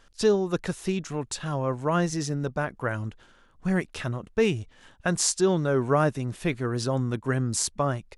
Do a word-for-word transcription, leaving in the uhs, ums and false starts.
Still the cathedral tower rises in the background, where it cannot be, and still no writhing figure is on the grim spike.